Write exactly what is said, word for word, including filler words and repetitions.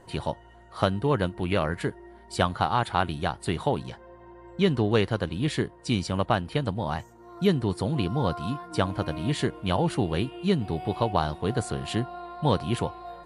其后，很多人不约而至，想看阿查里亚最后一眼。印度为他的离世进行了半天的默哀。印度总理莫迪将他的离世描述为印度不可挽回的损失。莫迪说，